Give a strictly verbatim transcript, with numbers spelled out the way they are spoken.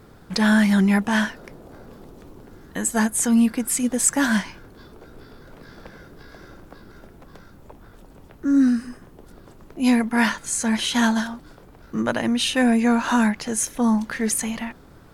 Die on your back. Is that so you could see the sky? Hmm. Your breaths are shallow, but I'm sure your heart is full, Crusader.